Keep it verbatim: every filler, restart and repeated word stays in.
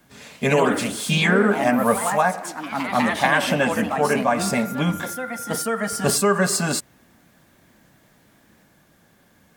In order to hear and reflect on the passion as reported by Saint Luke, the services